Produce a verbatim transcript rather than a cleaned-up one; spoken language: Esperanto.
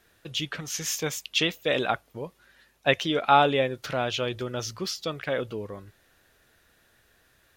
Ĝi konsistas ĉefe el akvo, al kiu aliaj nutraĵoj donas guston kaj odoron.